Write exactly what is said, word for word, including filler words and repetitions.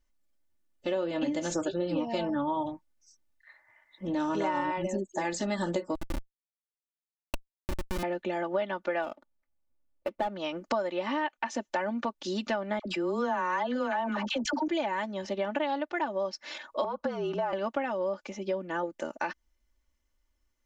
Pero obviamente ¿En nosotros le dijimos que serio? no, no, no vamos a Claro, aceptar semejante cosa. claro, claro. Bueno, pero también podrías a- aceptar un poquito, una ayuda, algo. Además que es tu cumpleaños, sería un regalo para vos. O pedirle algo para vos, qué sé yo, un auto. Ah,